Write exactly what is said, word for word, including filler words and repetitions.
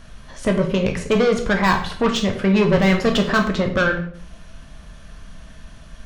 said the phoenix. "It is, perhaps, fortunate for you that I am such a competent bird."